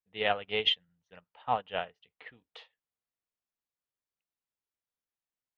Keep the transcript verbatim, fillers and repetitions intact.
the allegations and apologize to Coote.